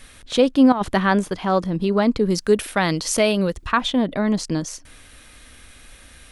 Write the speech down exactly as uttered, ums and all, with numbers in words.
Shaking off the hands that held him, he went to his good friend, saying with passionate earnestness,